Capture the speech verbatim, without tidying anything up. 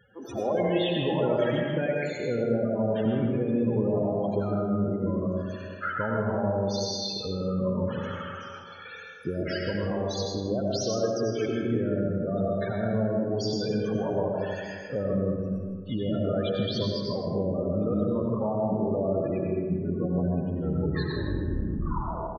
Ich freue mich über euer Feedback äh, auf LinkedIn oder auch gerne über Stommelhaus äh, auf der Stommelhaus-Webseite. Findet ihr da keine große Info, aber ähm, ihr erreicht mich sonst auch über Telegram oder eben über meine E-Mail.